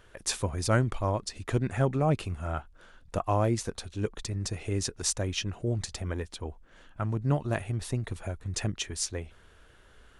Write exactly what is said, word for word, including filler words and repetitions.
For his own part, he couldn't help liking her. The eyes that had looked into his at the station haunted him a little, and would not let him think of her contemptuously.